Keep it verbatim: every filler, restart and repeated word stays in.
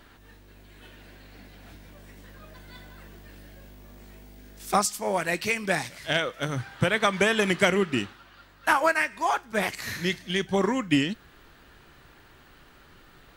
Fast forward, I came back. Uh, uh, pereka mbele nikarudi. Now when I got back, niliporudi,